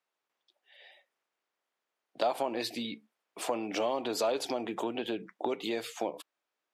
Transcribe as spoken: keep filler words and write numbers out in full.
Davon ist die von Jean de Salzmann gegründete Gurdjieff